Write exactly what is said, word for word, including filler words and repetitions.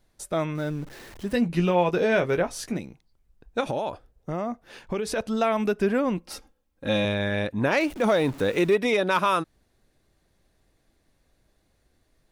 nästan en liten glad överraskning. Jaha. Ja. Har du sett Landet runt? Eh, nej, det har jag inte. Är det det när han...